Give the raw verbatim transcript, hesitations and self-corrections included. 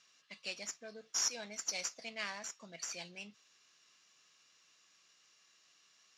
aquellas producciones ya estrenadas comercialmente.